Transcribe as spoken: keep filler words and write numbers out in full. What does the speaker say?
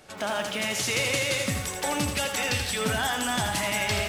कैसे उनका दिल चुराना है।